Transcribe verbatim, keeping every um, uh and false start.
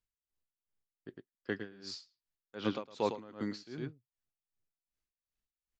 O que, que é que é isso? É juntar pessoal que não é conhecido?